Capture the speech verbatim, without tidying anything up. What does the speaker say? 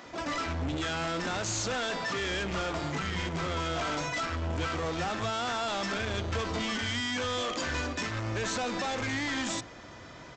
Μια ανάσα και ένα βήμα, δεν προλάβαμε το πλοίο, εσαλπαρίζ